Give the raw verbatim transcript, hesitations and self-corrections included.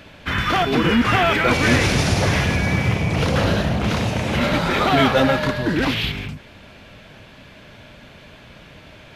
無駄なことを。